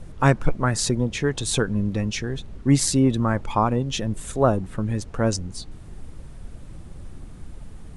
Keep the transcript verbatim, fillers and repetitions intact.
I put my signature to certain indentures, received my pottage, and fled from his presence.